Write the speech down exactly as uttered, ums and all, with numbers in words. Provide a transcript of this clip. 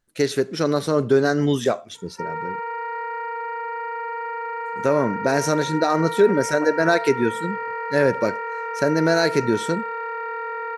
keşfetmiş. Ondan sonra dönen muz yapmış mesela böyle. Tamam mı? Ben sana şimdi anlatıyorum ya sen de merak ediyorsun. Evet bak sen de merak ediyorsun.